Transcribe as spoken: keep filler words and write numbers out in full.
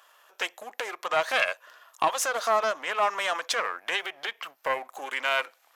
கூட்ட இருப்பதாக அவசரகால மேலாண்மை அமைச்சர் டேவிட் லிட்டில்ப்ரவுட் கூறினார்.